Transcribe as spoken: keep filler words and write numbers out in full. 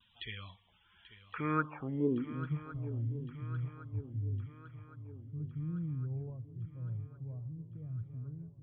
돼요. 그 주인 그 주인 여호와께서 그와 함께 하심을